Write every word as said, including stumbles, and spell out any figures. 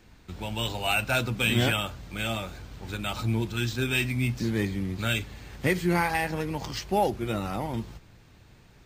Er kwam wel geluid uit opeens, ja. ja. Maar ja, of het nou genot is, dat weet ik niet. Dat weet u niet. Nee. Heeft u haar eigenlijk nog gesproken daarna? Want...